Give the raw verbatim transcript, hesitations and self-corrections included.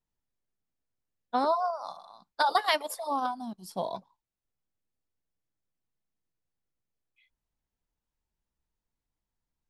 哦，那那还不错啊，那还不错。